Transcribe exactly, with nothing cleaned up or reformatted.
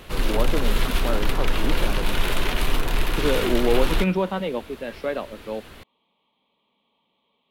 活这么一块一块鼓起来的东西。就是我我是听说他那个会在摔倒的时候